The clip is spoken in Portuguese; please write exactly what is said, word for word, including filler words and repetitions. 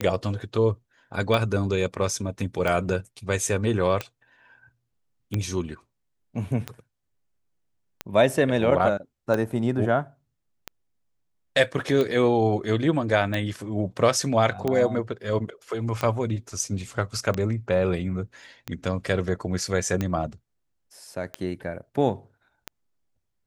Legal, tanto que tô aguardando aí a próxima temporada, que vai ser a melhor em julho. Vai ser melhor, O, a- tá, tá definido o- já? é porque eu, eu, eu li o mangá, né? E o próximo arco é o Ah, meu, é o, meu- foi o meu favorito, assim, de ficar com os cabelos em pé ainda. Então eu quero ver como isso vai ser animado. saquei, cara. Pô,